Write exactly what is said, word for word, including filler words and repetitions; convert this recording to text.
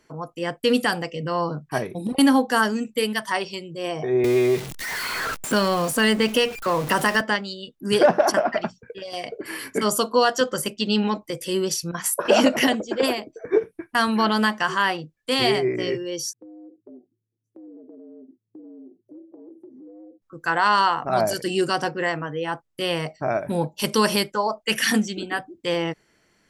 と思ってやってみたんだけど、はい。思いのほか運転が大変で、えー、そう、それで結構ガタガタに植えちゃったりして、そう、そこはちょっと責任持って手植えしますっていう感じで、田んぼの中入って手え植えしくから、ー、もうずっとはい。夕方ぐらいまでやって、はい。もうヘトヘトって感じになって、